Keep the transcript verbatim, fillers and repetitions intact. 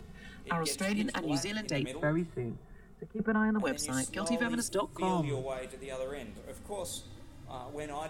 Our Australian and New Zealand date very soon. So keep an eye on the website, guilty feminist dot com. Feel your way to the other end. Of course, uh, when I